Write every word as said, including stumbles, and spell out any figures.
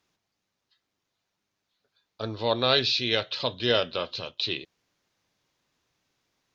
Anfonais i atodiad atat ti.